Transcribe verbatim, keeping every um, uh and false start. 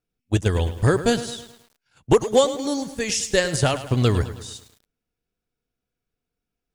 with their own purpose, but one little fish stands out from the rest.